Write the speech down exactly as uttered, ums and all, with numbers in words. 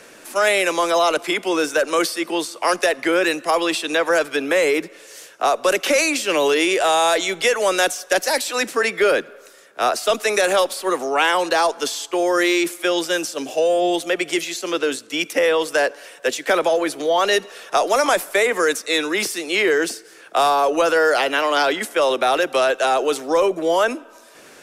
refrain among a lot of people is that most sequels aren't that good and probably should never have been made. Uh, but occasionally, uh, you get one that's, that's actually pretty good. Uh, something that helps sort of round out the story, fills in some holes, maybe gives you some of those details that, that you kind of always wanted. Uh, one of my favorites in recent years, uh, whether, and I don't know how you felt about it, but uh, was Rogue One.